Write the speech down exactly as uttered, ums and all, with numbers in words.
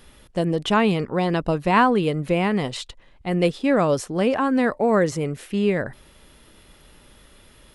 Then the giant ran up a valley and vanished, and the heroes lay on their oars in fear.